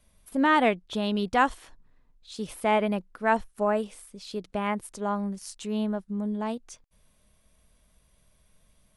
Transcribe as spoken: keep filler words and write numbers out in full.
"What's the matter, Jamie Duff?" she said in a gruff voice as she advanced along the stream of moonlight.